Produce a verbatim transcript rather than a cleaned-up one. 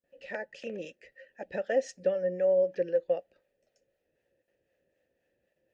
Cas cliniques apparaissent dans le nord de l'Europe.